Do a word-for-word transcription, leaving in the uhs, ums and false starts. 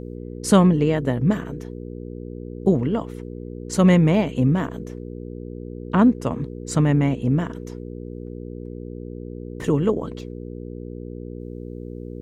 som leder Mad. Olof som är med i Mad. Anton som är med i Mad. Prolog.